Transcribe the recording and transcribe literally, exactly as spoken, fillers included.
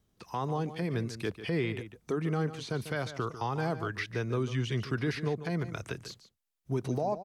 Online payments get paid thirty-nine percent faster on average than those using traditional payment methods. With law